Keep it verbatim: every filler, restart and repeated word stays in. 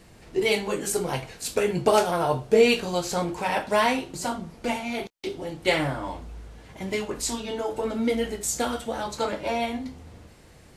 They didn't witness them like spreading butter on a bagel or some crap, right? Some bad shit went down. And they would, so you know from the minute it starts, well, it's gonna end.